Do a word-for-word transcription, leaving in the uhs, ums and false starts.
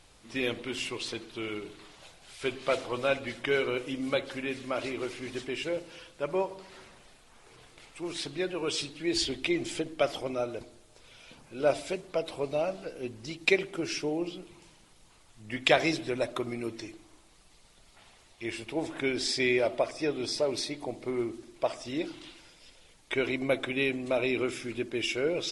Un peu sur cette euh, fête patronale du cœur immaculé de Marie, refuge des pécheurs. D'abord, je trouve que c'est bien de resituer ce qu'est une fête patronale. La fête patronale dit quelque chose du charisme de la communauté. Et je trouve que c'est à partir de ça aussi qu'on peut partir. Cœur immaculé de Marie, refuge des pécheurs.